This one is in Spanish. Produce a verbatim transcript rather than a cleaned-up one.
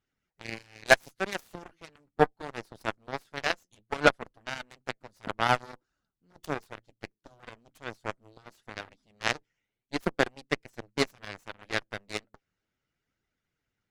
Eh, las historias surgen un poco de sus atmósferas y Puebla afortunadamente ha conservado mucho de su arquitectura, mucho de su atmósfera original y eso permite que se empiecen a desarrollar también